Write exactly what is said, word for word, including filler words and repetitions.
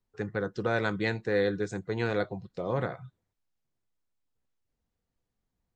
temperatura del ambiente, el desempeño de la computadora.